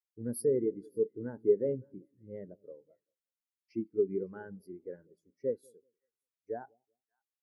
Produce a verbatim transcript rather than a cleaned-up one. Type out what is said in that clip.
Una serie di sfortunati eventi ne è la prova. Ciclo di romanzi di grande successo, già